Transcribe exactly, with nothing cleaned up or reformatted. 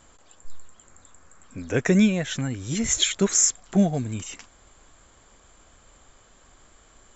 Да конечно есть что вспомнить.